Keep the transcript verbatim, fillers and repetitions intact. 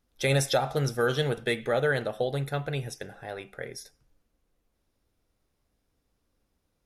Janis Joplin's version with Big Brother and the Holding Company has been highly praised.